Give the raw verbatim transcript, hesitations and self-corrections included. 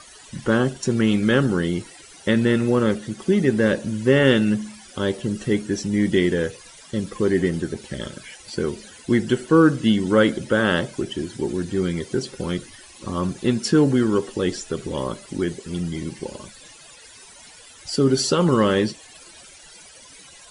back to main memory, and then when I've completed that, then I can take this new data and put it into the cache. So we've deferred the write back, which is what we're doing at this point, um, until we replace the block with a new block. So to summarize,